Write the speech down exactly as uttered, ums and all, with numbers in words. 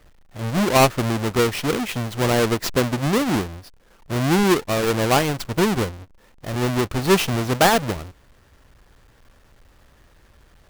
And you offer me negotiations when I have expended millions, when you are in alliance with England, and when your position is a bad one.